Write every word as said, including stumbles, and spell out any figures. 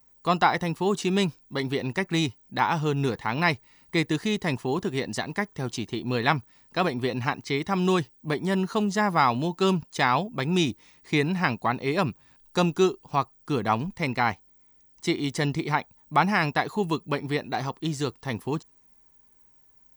Còn tại thành phố Hồ Chí Minh, bệnh viện cách ly đã hơn nửa tháng nay kể từ khi thành phố thực hiện giãn cách theo chỉ thị mười lăm. Các bệnh viện hạn chế thăm nuôi, bệnh nhân không ra vào mua cơm, cháo, bánh mì khiến hàng quán ế ẩm, cầm cự hoặc cửa đóng then cài. Chị Trần Thị Hạnh bán hàng tại khu vực bệnh viện Đại học Y Dược thành phố